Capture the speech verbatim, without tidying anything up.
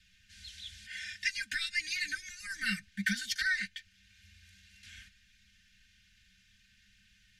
Then you probably need a new motor mount because it's cracked.